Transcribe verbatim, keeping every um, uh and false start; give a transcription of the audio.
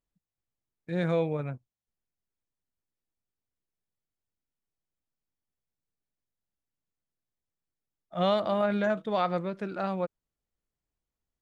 ايه هو ده؟ اه اه، اللي هي بتبقى عربيات القهوة.